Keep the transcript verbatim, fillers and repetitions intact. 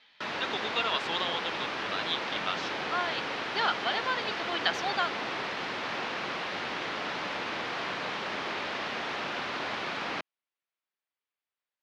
で、ここからは相談を求めのコーナーに行きましょう。はい。では、我々に届いた相談。